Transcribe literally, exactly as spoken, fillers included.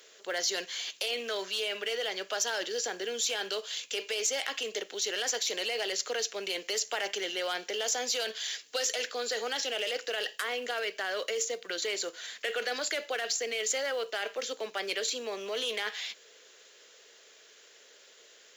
corporación en noviembre del año pasado. Ellos están denunciando que pese a que interpusieron las acciones legales correspondientes para que les levanten la sanción, pues el Consejo Nacional Electoral ha engavetado este proceso. Recordemos que por abstenerse de votar por su compañero Simón Molina,